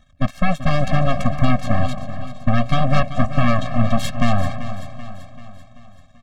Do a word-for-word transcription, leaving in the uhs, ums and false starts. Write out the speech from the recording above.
But first I intended to protest, but I gave up the thought in despair.